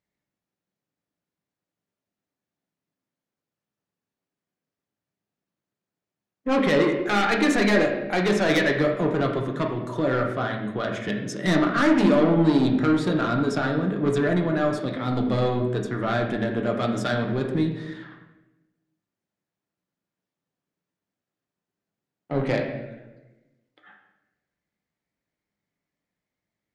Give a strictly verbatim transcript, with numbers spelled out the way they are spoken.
Okay, uh, I guess I gotta. I guess I gotta go open up with a couple clarifying questions. Am I the only person on this island? Was there anyone else like on the boat that survived and ended up on this island with me? Okay.